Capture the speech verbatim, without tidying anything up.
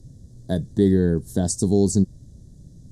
at bigger festivals and